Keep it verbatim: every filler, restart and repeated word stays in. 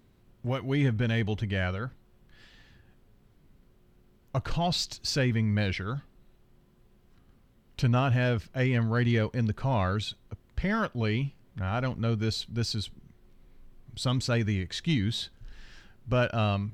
what we have been able to gather, a cost-saving measure to not have A M radio in the cars. Apparently, now I don't know this, this is, some say the excuse, but um,